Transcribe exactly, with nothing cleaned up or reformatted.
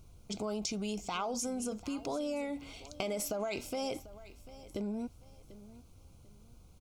there's going to be thousands of people here and it's the right fit, then